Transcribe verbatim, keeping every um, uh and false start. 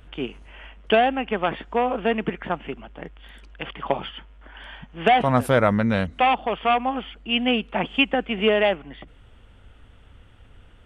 Το ένα και βασικό, δεν υπήρξαν θύματα, έτσι, ευτυχώς. Δεύτερο, το αναφέραμε, ναι. Στόχος όμως είναι η ταχύτατη διερεύνηση.